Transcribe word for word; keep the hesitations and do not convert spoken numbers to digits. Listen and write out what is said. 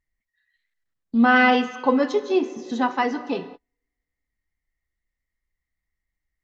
Mas, como eu te disse, isso já faz o quê?